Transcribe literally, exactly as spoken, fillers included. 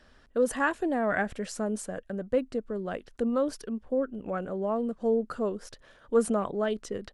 It was half an hour after sunset, and the Big Dipper light, the most important one along the whole coast, was not lighted.